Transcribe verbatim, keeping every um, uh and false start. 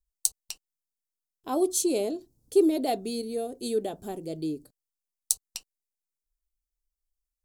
Auchiel kimedo abiriyo iyudo apar gadek.